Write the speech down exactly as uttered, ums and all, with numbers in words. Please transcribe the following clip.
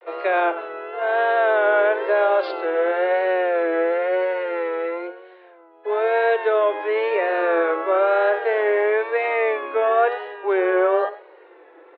gone astray. Word of the ever-living God will